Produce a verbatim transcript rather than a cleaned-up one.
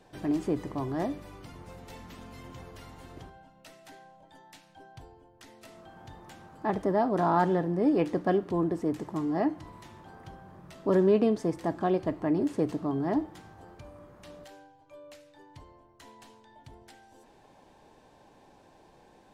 பண்ணி சேர்த்துக்கோங்க. அடுத்ததாக ஒரு ஆறுலேருந்து எட்டு பல் பூண்டு சேர்த்துக்கோங்க. ஒரு மீடியம் சைஸ் தக்காளி கட் பண்ணி சேர்த்துக்கோங்க.